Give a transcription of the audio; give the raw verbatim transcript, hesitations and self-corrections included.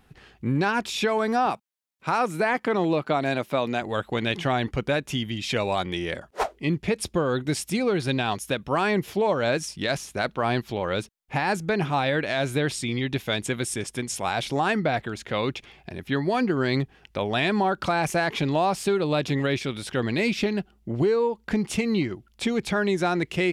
not showing up. How's that going to look on N F L Network when they try and put that T V show on the air? In Pittsburgh, the Steelers announced that Brian Flores, yes, that Brian Flores, has been hired as their senior defensive assistant slash linebackers coach. And if you're wondering, the landmark class action lawsuit alleging racial discrimination will continue. Two attorneys on the case